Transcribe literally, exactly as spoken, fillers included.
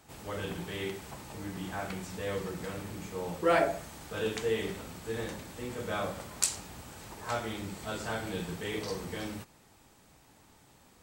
what a debate we would be having today over gun control. Right. But if they didn't think about having us having a debate over gun